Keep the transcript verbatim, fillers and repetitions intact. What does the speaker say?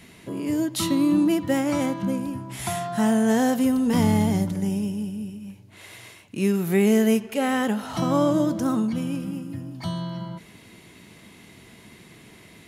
You treat me badly, I love you madly. You really got a hold on me.